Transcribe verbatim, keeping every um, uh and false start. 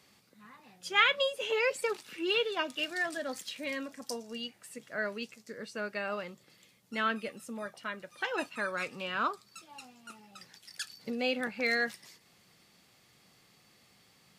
Chadney's hair is so pretty. I gave her a little trim a couple weeks or a week or so ago, and now I'm getting some more time to play with her right now. It made her hair